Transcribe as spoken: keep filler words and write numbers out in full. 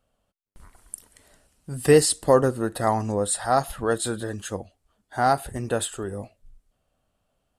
This part of the town was half residential, half industrial.